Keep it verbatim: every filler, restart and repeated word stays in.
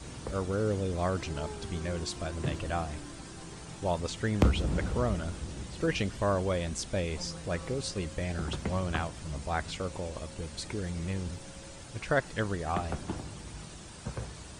are rarely large enough to be noticed by the naked eye, while the streamers of the corona, stretching far away in space, like ghostly banners blown out from the black circle of the obscuring moon, attract every eye.